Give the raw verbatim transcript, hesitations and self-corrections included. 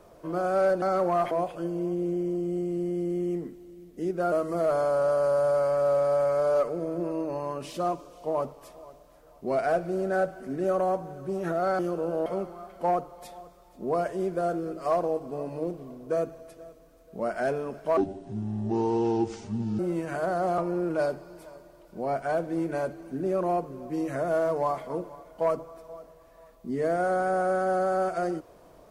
الرحمن الرحيم إذا ما انشقت وأذنت لربها حقت وإذا الأرض مدت وألقت ما فيها علت وأذنت لربها وحقت يا أيها